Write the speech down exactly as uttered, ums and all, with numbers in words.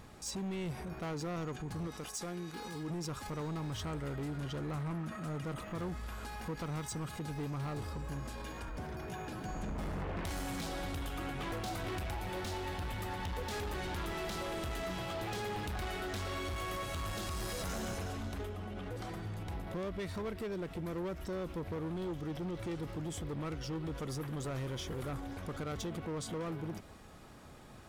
سیمې تازه رپورټونو ترڅنګ ونیزه خبرونه مشال راډیو مجله هم در خبرو خو تر هر څه مخکې د دې مهال خبرونه په پېښور کې د لکي مروت په پرونیو بریدونو کې د پولیسو د مرګ ژوبلې پر ضد مظاهره شوې ده. په کراچۍ کې په وسلوال برید